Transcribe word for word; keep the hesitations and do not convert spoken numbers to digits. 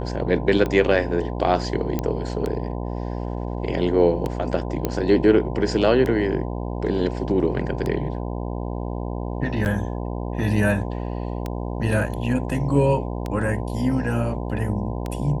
O sea, ver, ver la Tierra desde el espacio y todo eso es, es algo fantástico. O sea, yo, yo por ese lado yo creo que en el futuro me encantaría vivir. Genial, genial. Mira, yo tengo por aquí una preguntita.